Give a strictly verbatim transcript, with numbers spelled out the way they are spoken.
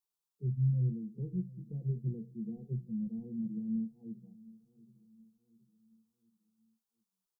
Es uno de los dos hospitales de la ciudad de General Mariano Alba.